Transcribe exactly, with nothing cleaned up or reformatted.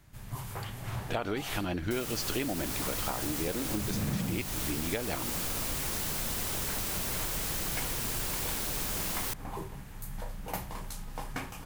Dadurch kann ein höheres Drehmoment übertragen werden und es entsteht weniger Lärm.